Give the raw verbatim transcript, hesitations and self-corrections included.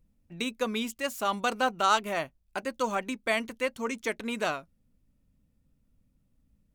D ਕਮੀਜ਼ 'ਤੇ ਸਾਂਭਰ ਦਾ ਦਾਗ਼ ਹੈ ਅਤੇ ਤੁਹਾਡੀ ਪੈਂਟ 'ਤੇ ਥੋੜ੍ਹੀ ਚਟਨੀ ਦਾ।